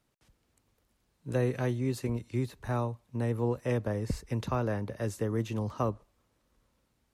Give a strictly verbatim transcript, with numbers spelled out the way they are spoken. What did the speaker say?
They are using Utapao Naval Air Base in Thailand as their regional hub.